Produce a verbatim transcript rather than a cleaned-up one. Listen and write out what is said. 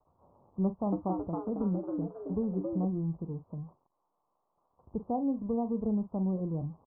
Но сам факт особенности был весьма ей интересен. Специальность была выбрана самой Элен.